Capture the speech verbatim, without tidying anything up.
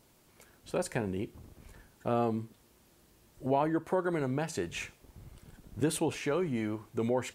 So that's kind of neat. Um, while you're programming a message, this will show you the Morse